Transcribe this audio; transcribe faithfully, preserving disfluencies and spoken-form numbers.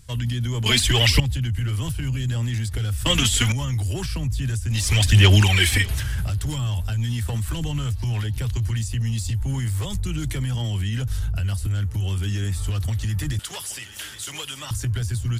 de Guédo à Bressuire en chantier depuis le vingt février dernier jusqu'à la fin de ce mois. Un gros chantier d'assainissement s'y déroule en effet. À Thouars, un uniforme flambant neuf pour les quatre policiers municipaux et vingt-deux caméras en ville. Un arsenal pour veiller sur la tranquillité des Thouarsais. Ce mois de mars est placé sous le